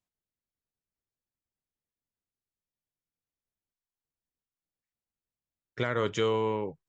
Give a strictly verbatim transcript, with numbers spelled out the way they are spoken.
Claro, yo